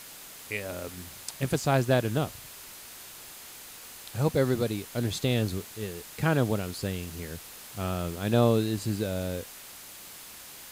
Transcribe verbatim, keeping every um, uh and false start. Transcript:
um, emphasize that enough. I hope everybody understands what, uh, kind of what I'm saying here. Um, I know this is a